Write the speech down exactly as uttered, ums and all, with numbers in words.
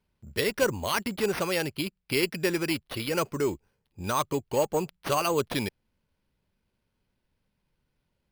Baker మాటిచ్చిన సమయానికి cake delivery చెయ్యనప్పుడు నాకు కోపం చాలా వచ్చింది.